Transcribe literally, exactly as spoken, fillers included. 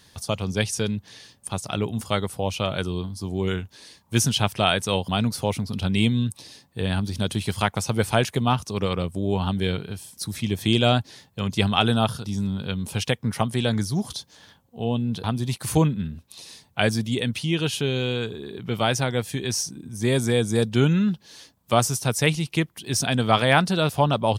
zwanzig sechzehn fast alle Umfrageforscher, also sowohl Wissenschaftler als auch Meinungsforschungsunternehmen, äh, haben sich natürlich gefragt, was haben wir falsch gemacht oder oder wo haben wir äh, zu viele Fehler? Und die haben alle nach diesen ähm, versteckten Trump-Wählern gesucht und haben sie nicht gefunden. Also die empirische Beweislage dafür ist sehr, sehr, sehr dünn. Was es tatsächlich gibt, ist eine Variante davon, aber auch